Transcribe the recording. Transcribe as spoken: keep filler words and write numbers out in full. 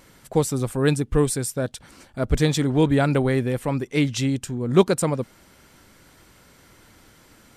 Of course, there's a forensic process that uh, potentially will be underway there from the A G to uh, look at some of the